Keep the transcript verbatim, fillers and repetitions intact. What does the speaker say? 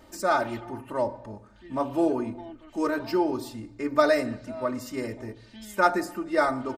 avversarie purtroppo, ma voi, coraggiosi e valenti quali siete, state studiando